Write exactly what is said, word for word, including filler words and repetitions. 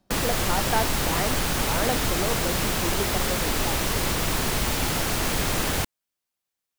ಖಾತಾ ಬ್ಯಾಂಕ್ ಭಾಳ ಚಲೋ ಬಡ್ಡಿ ಕೊಡ್ಲಿಕತ್ತದ ಅಂತ